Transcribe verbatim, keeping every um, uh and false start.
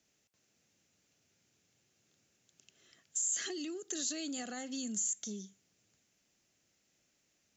салют женя ровинский